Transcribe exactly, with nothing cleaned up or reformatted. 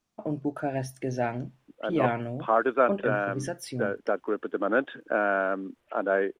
und Bukarest Gesang, Piano und Improvisation. That, that group at the minute, um, and I